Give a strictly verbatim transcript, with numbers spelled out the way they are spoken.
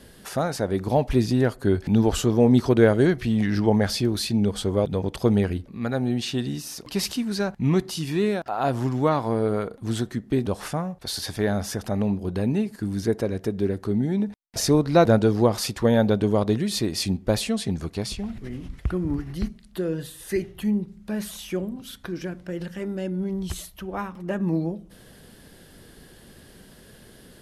Enfin, c'est avec grand plaisir que nous vous recevons au micro de R V E et puis je vous remercie aussi de nous recevoir dans votre mairie. Madame de Michelis, qu'est-ce qui vous a motivé à vouloir euh, vous occuper d'orphelins? Parce que ça fait un certain nombre d'années que vous êtes à la tête de la commune. C'est au-delà d'un devoir citoyen, d'un devoir d'élu, c'est, c'est une passion, c'est une vocation. Oui, comme vous dites, c'est une passion, ce que j'appellerais même une histoire d'amour.